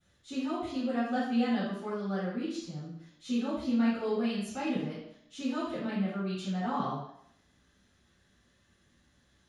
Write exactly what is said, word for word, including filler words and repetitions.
She hoped he would have left Vienna before the letter reached him. She hoped he might go away in spite of it. She hoped it might never reach him at all.